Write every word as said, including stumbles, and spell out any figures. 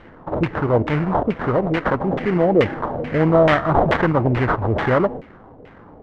structurelle. Quand je dis structurelle, il y a pas tout ce monde. On a un système d'organisation sociale